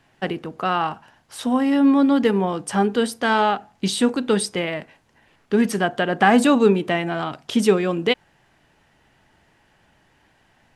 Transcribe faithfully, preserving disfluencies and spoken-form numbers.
たりとか、そういうものでもちゃんとした一色としてドイツだったら大丈夫みたいな記事を読んで、